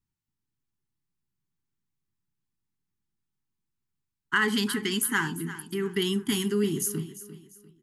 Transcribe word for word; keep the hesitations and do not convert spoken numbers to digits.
A gente bem sabe, eu bem entendo isso.